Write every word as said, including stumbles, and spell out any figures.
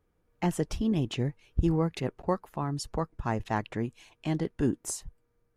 As a teenager, he worked at Pork Farm's pork pie factory and at Boots.